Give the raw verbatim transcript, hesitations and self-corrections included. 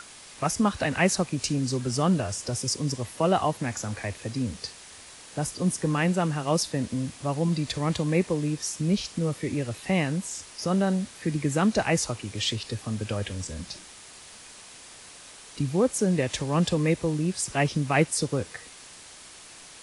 Was macht ein Eishockeyteam so besonders, dass es unsere volle Aufmerksamkeit verdient? Lasst uns gemeinsam herausfinden, warum die Toronto Maple Leafs nicht nur für ihre Fans, sondern für die gesamte Eishockeygeschichte von Bedeutung sind. Die Wurzeln der Toronto Maple Leafs reichen weit zurück.